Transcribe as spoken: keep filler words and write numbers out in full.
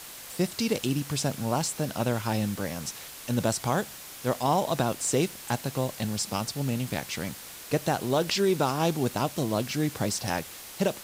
fifty to eighty percent less than other high-end brands. And the best part? They're all about safe, ethical, and responsible manufacturing. Get that luxury vibe without the luxury price tag. Hit up